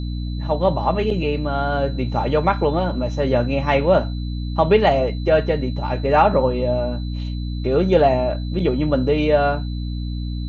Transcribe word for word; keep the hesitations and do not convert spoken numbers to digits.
không có bỏ mấy cái game uh, điện thoại vô mắt luôn á, mà sao giờ nghe hay quá. Không biết là chơi trên điện thoại cái đó rồi uh, kiểu như là ví dụ như mình đi uh,